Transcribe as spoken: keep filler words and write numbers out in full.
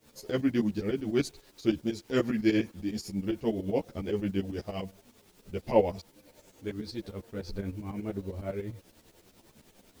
So every day we generate the waste, so it means every day the incinerator will work, and every day we have the power. The visit of President Muhammadu Buhari